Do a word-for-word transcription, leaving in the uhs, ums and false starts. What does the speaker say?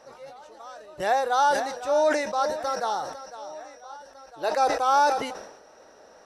ते राज निचोड़ इबादतां दा लगातार दी